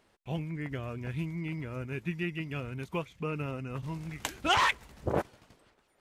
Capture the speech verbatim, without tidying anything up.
Honging on a hinging on a digging on a squash banana hunging. Ah!